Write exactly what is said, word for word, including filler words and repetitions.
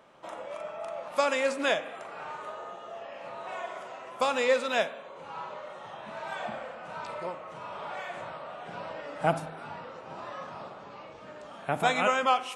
Funny, isn't it? Funny, isn't it? Thank you very much.